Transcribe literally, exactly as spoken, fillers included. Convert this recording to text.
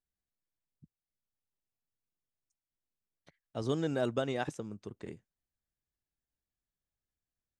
اظن ان البانيا احسن من تركيا.